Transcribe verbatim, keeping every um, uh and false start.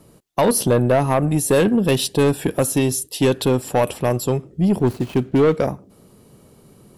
Ausländer haben dieselben Rechte für assistierte Fortpflanzung wie russische Bürger.